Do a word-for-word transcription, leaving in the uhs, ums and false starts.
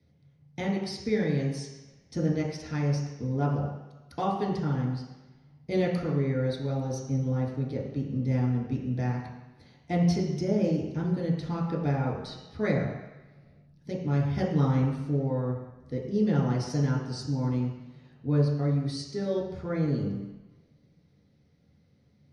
and experience to the next highest level. Oftentimes, in a career as well as in life, we get beaten down and beaten back. And today, I'm going to talk about prayer. I think my headline for the email I sent out this morning was, "Are you still praying?"